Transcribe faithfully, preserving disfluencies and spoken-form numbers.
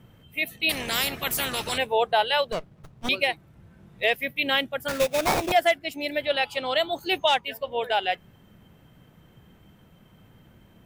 उनसठ परसेंट लोगों ने वोट डाला है उधर, ठीक है। उनसठ परसेंट लोगों ने इंडिया साइड कश्मीर में जो इलेक्शन हो रहे हैं मुख्तलिफ पार्टीज को वोट डाला है।